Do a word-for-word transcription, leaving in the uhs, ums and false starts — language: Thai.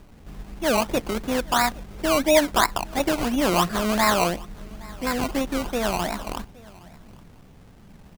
หรือว่าผิดวิธีปะที่เพื่อนปล่อยออกให้ทุกคนที่อยู่รอข้างหน้าเรานั่นไม่ใช่ที่เซลล์เลยเหรอ